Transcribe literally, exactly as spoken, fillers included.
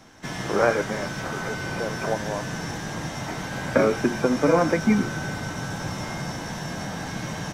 Right advance for fifty-seven twenty-one. That was fifty-seven twenty-one, thank you.